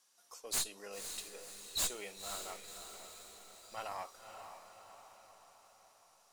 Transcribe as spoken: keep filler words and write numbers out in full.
closely related to the Sui and Mana, Manahawk.